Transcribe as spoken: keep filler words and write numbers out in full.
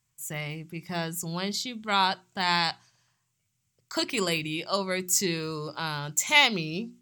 say, because when she brought that cookie lady over to uh, Tammy,